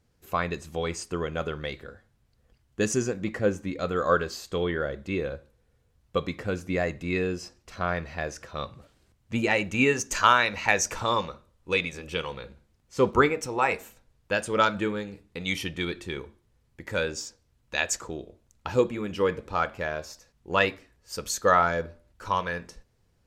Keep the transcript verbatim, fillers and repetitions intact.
find its voice through another maker. This isn't because the other artist stole your idea, but because the idea's time has come. The idea's time has come, ladies and gentlemen. So bring it to life. That's what I'm doing, and you should do it too, because that's cool. I hope you enjoyed the podcast. Like, subscribe, comment,